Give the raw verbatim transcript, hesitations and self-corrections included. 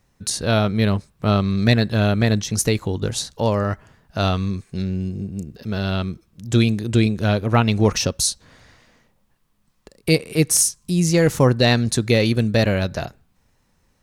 um, you know, um, manage, uh, managing stakeholders or um, um, doing doing uh, running workshops. It, it's easier for them to get even better at that.